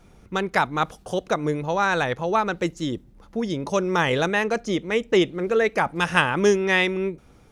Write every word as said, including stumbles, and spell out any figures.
มันกลับมาคบกับมึงเพราะว่าอะไรเพราะว่ามันไปจีบผู้หญิงคนใหม่แล้วแม่งก็จีบไม่ติดมันก็เลยกลับมาหามึงไงมึง